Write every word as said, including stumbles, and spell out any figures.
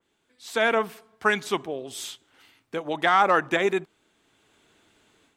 set of principles that will guide our day-to-day